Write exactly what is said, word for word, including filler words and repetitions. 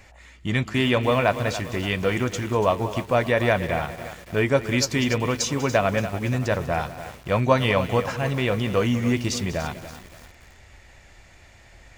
이는 그의 영광을 나타내실 때에 너희로 즐거워하고 기뻐하게 하려 함이라. 너희가 그리스도의 이름으로 치욕을 당하면 복 있는 자로다. 영광의 영 곧 하나님의 영이 너희 위에 계심이라.